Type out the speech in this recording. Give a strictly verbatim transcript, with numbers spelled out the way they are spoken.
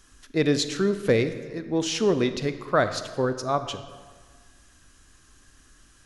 it is true faith, it will surely take Christ for its object.